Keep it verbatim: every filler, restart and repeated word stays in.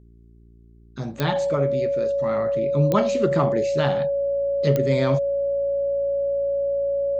And that's got to be your first priority. And once you've accomplished that, everything else